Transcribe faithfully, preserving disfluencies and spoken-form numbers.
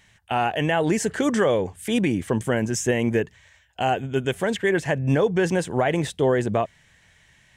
Uh, and now Lisa Kudrow, Phoebe from Friends, is saying that uh, the, the Friends creators had no business writing stories about